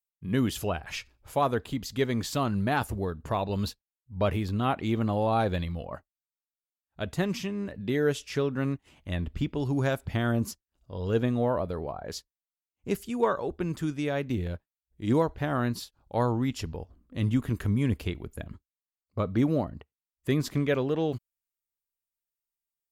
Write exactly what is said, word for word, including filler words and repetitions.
Newsflash. Father keeps giving son math word problems, but he's not even alive anymore. Attention, dearest children and people who have parents, living or otherwise. If you are open to the idea, your parents are reachable and you can communicate with them. But be warned, things can get a little